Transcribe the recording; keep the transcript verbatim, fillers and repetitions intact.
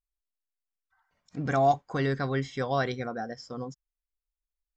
broccoli o i cavolfiori, che vabbè adesso non so.